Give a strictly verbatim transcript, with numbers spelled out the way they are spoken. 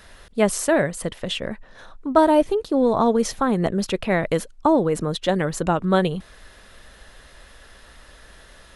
"Yes, sir," said Fisher, "but I think you will always find that Mister Kara is always most generous about money."